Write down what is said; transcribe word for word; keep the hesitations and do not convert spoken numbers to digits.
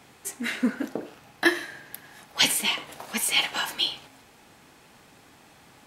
What's that? What's that above me?